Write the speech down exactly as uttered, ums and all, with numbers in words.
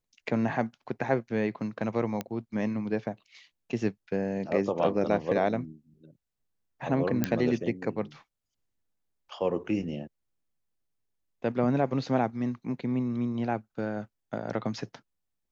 كنا حابب كنت حابب يكون كانافارو موجود بما إنه مدافع كسب آه، اه جايزة طبعا أفضل لاعب في كانافارو العالم. من احنا كانافارو ممكن من نخليه للدكة المدافعين برضه. الخارقين يعني. طب لو هنلعب بنص ملعب، مين ممكن مين مين يلعب آه، آه، رقم ستة؟